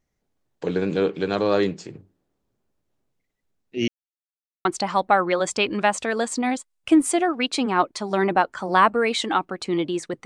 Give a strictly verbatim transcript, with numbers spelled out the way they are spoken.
Pues Leonardo da Vinci. Wants to help our real estate investor listeners? Consider reaching out to learn about collaboration opportunities with